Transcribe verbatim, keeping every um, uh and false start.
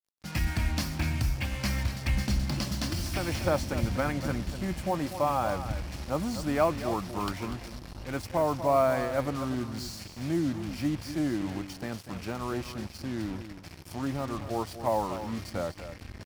Finished testing the Bennington Q twenty-five. Now this is the outboard version, and it's powered by Evinrude's new G two, which stands for Generation two three hundred horsepower E-Tech.